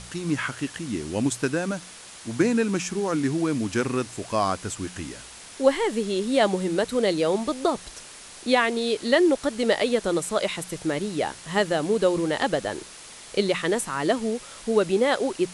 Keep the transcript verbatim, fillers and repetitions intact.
قيمة حقيقية ومستدامة وبين المشروع اللي هو مجرد فقاعة تسويقية. وهذه هي مهمتنا اليوم بالضبط. يعني لن نقدم أي نصائح استثمارية، هذا مو دورنا أبداً. اللي حنسعى له هو بناء